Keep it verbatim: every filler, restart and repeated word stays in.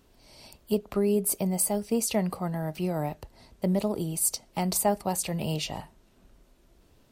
It breeds in the southeastern corner of Europe, the Middle East, and southwestern Asia.